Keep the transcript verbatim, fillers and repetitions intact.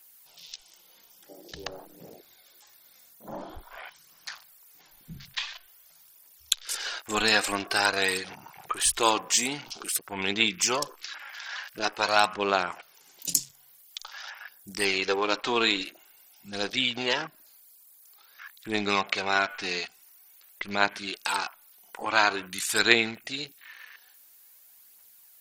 Vorrei affrontare quest'oggi, questo pomeriggio, la parabola dei lavoratori nella vigna che vengono chiamate, chiamati a orari differenti